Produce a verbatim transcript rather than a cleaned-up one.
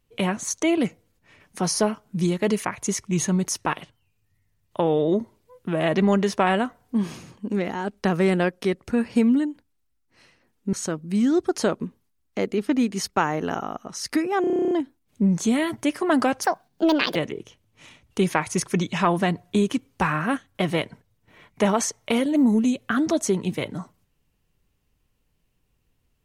er stille, for så virker det faktisk ligesom et spejl. Og hvad er det, mon det spejler? Ja, der vil jeg nok gætte på himlen. Så hvide på toppen. Er det, fordi de spejler skyerne? Ja, det kunne man godt tro, men nej, det er det ikke. Det er faktisk, fordi havvand ikke bare er vand. Der er også alle mulige andre ting i vandet.